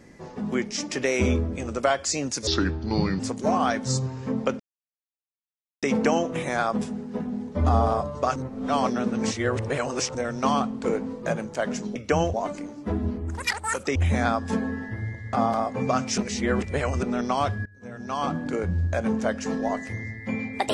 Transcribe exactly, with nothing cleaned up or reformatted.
which today, you know, the vaccines have saved millions of lives, but they don't have, uh, but they're not good at infection. They don't walking, but they have uh, a bunch of years, and they're not, they're not good at infection walking.